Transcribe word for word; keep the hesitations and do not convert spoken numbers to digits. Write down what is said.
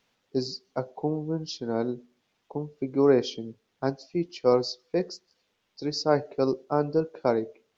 is a conventional configuration and features fixed tricycle undercarriage.